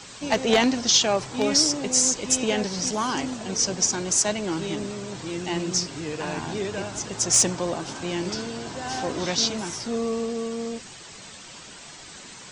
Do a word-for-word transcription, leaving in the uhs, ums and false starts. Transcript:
At the end of the show, of course, it's it's the end of his life, and so the sun is setting on him, and uh, it's, it's a symbol of the end for Urashima.